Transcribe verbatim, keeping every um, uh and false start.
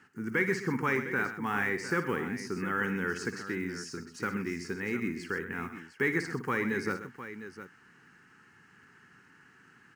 The biggest complaint that my siblings, and they're in their sixties, and seventies, and eighties right now, biggest complaint is that